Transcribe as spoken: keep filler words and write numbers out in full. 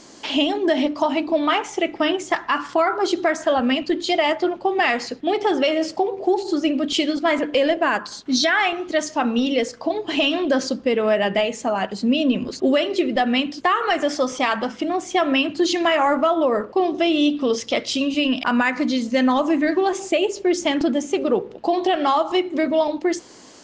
Renda recorre com mais frequência a formas de parcelamento direto no comércio, muitas vezes com custos embutidos mais elevados. Já entre as famílias com renda superior a dez salários mínimos, o endividamento está mais associado a financiamentos de maior valor, com veículos que atingem a marca de dezenove vírgula seis por cento desse grupo, contra nove vírgula um por cento